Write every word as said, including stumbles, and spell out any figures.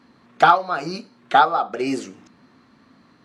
Calma aí, calabreso.